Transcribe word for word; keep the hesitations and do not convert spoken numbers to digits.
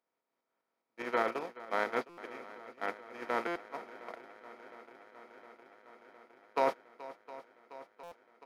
b value minus three and c value